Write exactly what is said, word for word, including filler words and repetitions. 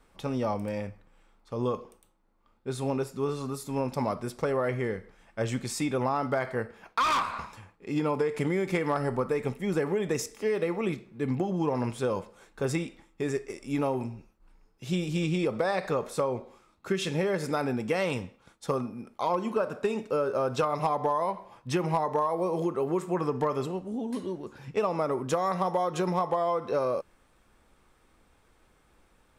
I'm telling y'all, man. So look, this is one. This, this is this is what I'm talking about. This play right here. As you can see, the linebacker. Ah, you know they communicate right here, but they confused. They really they scared. They really then boo booed on themselves because he his you know he he he a backup. So Christian Harris is not in the game. So all you got to think, uh, uh, John Harbaugh, Jim Harbaugh, wh wh which one of the brothers? Who, who, who, who, it don't matter. John Harbaugh, Jim Harbaugh. Uh,